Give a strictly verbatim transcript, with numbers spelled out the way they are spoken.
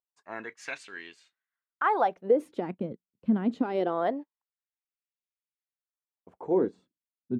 and accessories. I like this jacket. Can I try it on? Of course. The